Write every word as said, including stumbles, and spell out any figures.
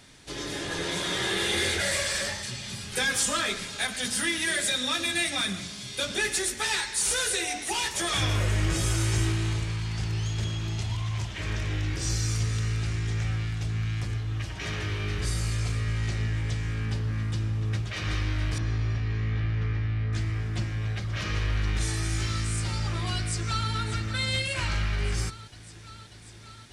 That's right. After three years in London, England, the bitch is back. Suzi Quatro.